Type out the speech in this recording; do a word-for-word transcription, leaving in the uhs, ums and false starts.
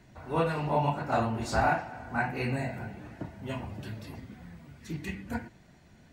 Gue yang mau mau ketahuan bisa, makanya nyok jadi, jadi tak.